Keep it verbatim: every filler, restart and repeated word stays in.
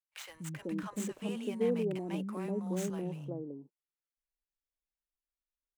can become severely anemic and may grow more slowly.